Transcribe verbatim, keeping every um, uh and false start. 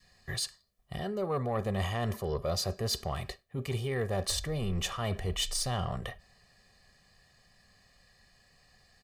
and there were more than a handful of us at this point who could hear that strange high-pitched sound.